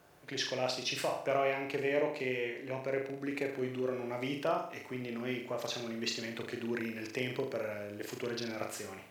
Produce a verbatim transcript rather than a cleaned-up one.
nuclei scolastici fa, però è anche vero che le opere pubbliche poi durano una vita e quindi noi qua facciamo un investimento che duri nel tempo per le future generazioni.